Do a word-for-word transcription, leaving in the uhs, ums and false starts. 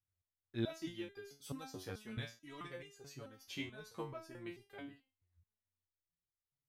Las siguientes son asociaciones y organizaciones chinas con base en Mexicali.